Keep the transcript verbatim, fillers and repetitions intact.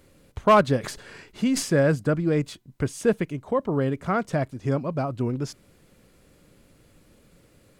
projects. He says W H Pacific Incorporated contacted him about doing this.